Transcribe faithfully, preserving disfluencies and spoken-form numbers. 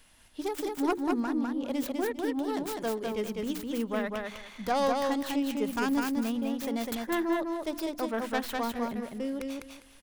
He doesn't want the money. It is work he wants, though it is beastly work. Dull country, dishonest names, an eternal fidget over fresh water and food.